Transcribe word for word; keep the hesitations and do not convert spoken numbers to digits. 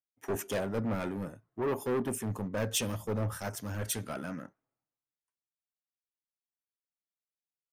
پف کردت معلومه. برو خودتو فیلم کن بچه، من خودم ختم هرچی قلمم.